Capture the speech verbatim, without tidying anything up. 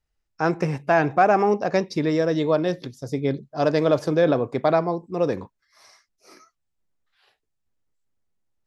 Antes estaba en Paramount acá en Chile y ahora llegó a Netflix, así que ahora tengo la opción de verla porque Paramount no lo tengo.